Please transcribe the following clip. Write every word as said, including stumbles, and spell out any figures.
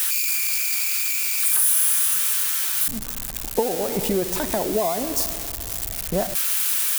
Or if you attack out wide, yeah,